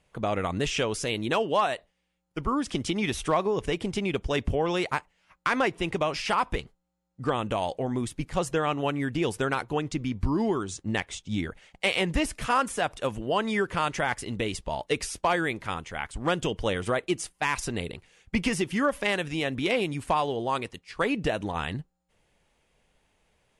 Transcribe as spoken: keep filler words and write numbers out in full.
about it on this show, saying, you know what? The Brewers continue to struggle. If they continue to play poorly, I, I might think about shopping Grandal or Moose because they're on one-year deals. They're not going to be Brewers next year. And, and this concept of one-year contracts in baseball, expiring contracts, rental players, right? It's fascinating. Because if you're a fan of the N B A and you follow along at the trade deadline,